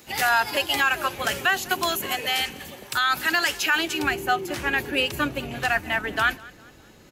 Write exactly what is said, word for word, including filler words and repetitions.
Uh, picking out a couple like vegetables, and then uh, kind of like challenging myself to kind of create something new that I've never done.